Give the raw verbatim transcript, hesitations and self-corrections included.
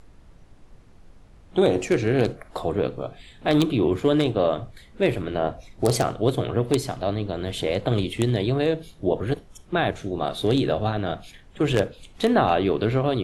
对，确实是口水歌。哎，你比如说那个，为什么呢？我想，我总是会想到那个那谁邓丽君呢，因为我不是卖书嘛，所以的话呢，就是真的啊，有的时候你